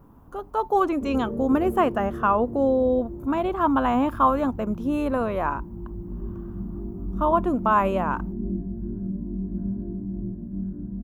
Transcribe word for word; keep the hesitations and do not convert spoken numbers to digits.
ก็ก็กูจริงๆอ่ะกูไม่ได้ใส่ใจเขากูไม่ได้ทำอะไรให้เขาอย่างเต็มที่เลยอ่ะเขาก็ถึงไปอ่ะ